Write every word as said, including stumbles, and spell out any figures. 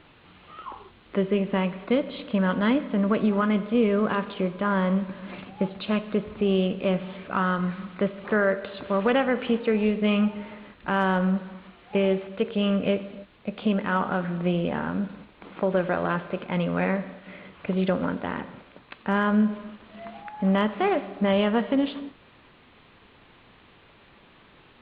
The zigzag stitch came out nice, and what you want to do after you're done is check to see if um, the skirt or whatever piece you're using um, is sticking. It, it came out of the um, fold-over elastic anywhere, because you don't want that. Um, and that's it. Now you have a finished